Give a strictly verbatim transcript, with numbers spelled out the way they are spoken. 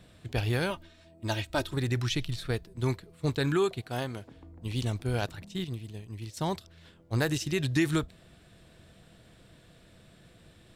supérieure, ils n'arrivent pas à trouver les débouchés qu'ils souhaitent. Donc Fontainebleau, qui est quand même une ville un peu attractive, une ville, une ville centre, on a décidé de développer